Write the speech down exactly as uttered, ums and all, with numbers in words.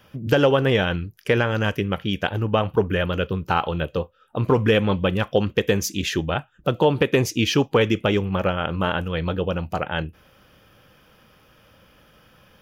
dalawa na yan, kailangan natin makita ano ba ang problema na itong tao na to. Ang problema ba niya, competence issue ba? Pag competence issue, pwede pa yung mara, ma, ano, eh, magawa ng paraan.